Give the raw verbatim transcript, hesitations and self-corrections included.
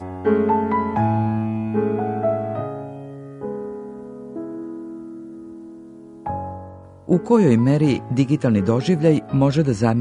U kojoj meri digitalni doživljaj može da zamijeni